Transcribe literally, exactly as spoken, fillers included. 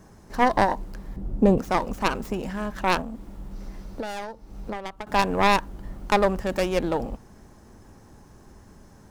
เข้าออกหนึ่ง สอง สาม สี่ ห้าครั้งแล้วเรารับประกันว่าอารมณ์เธอจะเย็นลง